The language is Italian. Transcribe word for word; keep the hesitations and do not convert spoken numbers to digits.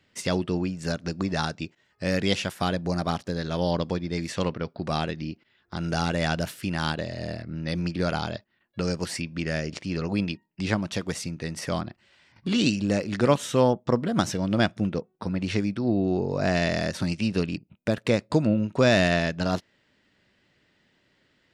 questi auto wizard guidati, eh, riesci a fare buona parte del lavoro, poi ti devi solo preoccupare di andare ad affinare e migliorare dove possibile il titolo, quindi diciamo c'è questa intenzione. Lì il, il grosso problema secondo me, appunto, come dicevi tu, eh, sono i titoli, perché comunque dalla